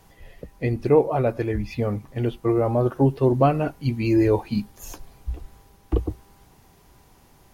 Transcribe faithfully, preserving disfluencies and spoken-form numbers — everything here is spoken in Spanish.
Entró a la televisión en los programas Ruta Urbana y Video Hits.